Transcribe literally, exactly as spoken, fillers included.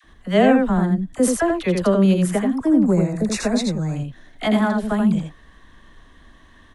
Thereupon, the spectre told me exactly where the treasure lay and how to find it.